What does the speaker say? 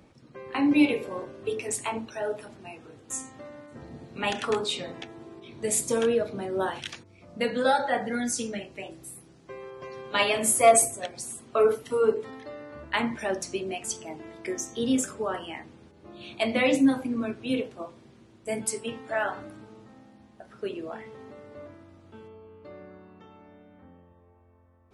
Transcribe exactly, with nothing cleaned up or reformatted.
I'm beautiful because I'm proud of my roots, my culture, the story of my life, the blood that runs in my veins, my ancestors, or food. I'm proud to be Mexican because it is who I am. And there is nothing more beautiful than to be proud of who you are.